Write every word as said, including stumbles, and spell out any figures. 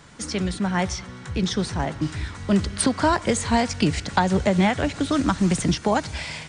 Den müssen wir halt in Schuss halten. Und Zucker ist halt Gift. Also ernährt euch gesund, macht ein bisschen Sport.